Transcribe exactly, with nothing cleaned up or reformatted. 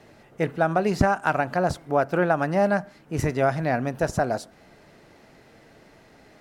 El plan baliza arranca a las cuatro de la mañana y se lleva generalmente hasta las